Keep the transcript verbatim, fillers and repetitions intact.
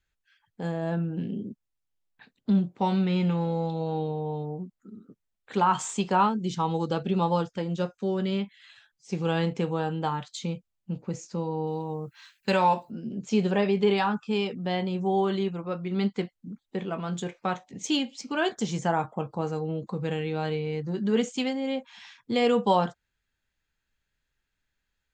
ehm, un po' meno classica, diciamo da prima volta in Giappone, sicuramente puoi andarci in questo, però mh, sì, dovrai vedere anche bene i voli, probabilmente per la maggior parte. Sì, sicuramente ci sarà qualcosa comunque per arrivare. dov- dovresti vedere gli aeroporti.